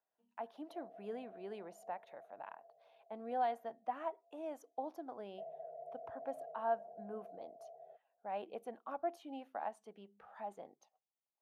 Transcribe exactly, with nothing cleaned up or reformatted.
I came to really, really respect her for that and realize that that is ultimately the purpose of movement, right? It's an opportunity for us to be present.